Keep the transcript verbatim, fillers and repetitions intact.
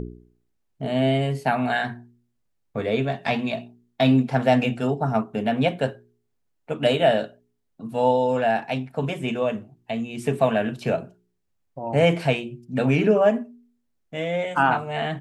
Thế xong à, hồi đấy mà anh anh tham gia nghiên cứu khoa học từ năm nhất cơ. Lúc đấy là vô là anh không biết gì luôn, anh xưng phong làm lớp trưởng. Ồ. Thế thầy đồng ý luôn. Thế xong À, à,